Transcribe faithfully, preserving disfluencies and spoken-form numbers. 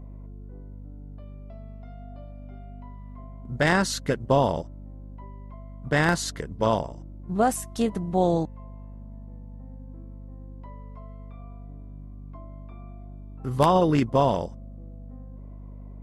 Basketball. Basketball. Баскетбол. Volleyball.